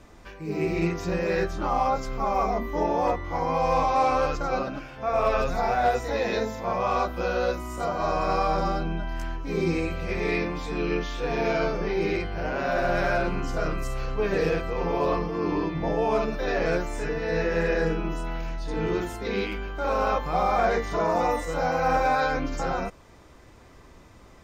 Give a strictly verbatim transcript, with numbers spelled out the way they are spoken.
He did not come for pardon, but as his Father's Son. He came to share repentance with all who mourn their sins, to speak the vital sentence.